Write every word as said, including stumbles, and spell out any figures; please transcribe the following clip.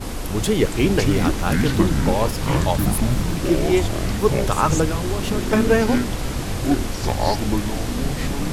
مجھے یقین نہیں آتا کہ تم باس کی آفس کے لیے وہ داغ لگا ہوا شرٹ پہن رہے ہو۔